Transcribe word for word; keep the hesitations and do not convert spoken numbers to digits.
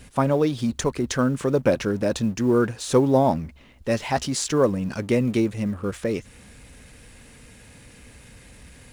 Finally he took a turn for the better that endured so long that Hattie Sterling again gave him her faith.